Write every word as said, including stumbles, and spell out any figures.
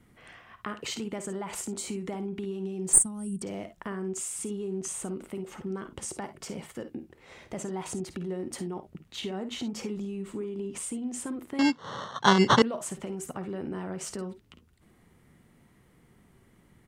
Actually, there's a lesson to then being inside it and seeing something from that perspective, that there's a lesson to be learnt to not judge until you've really seen something. Um, there are lots of things that I've learnt there I still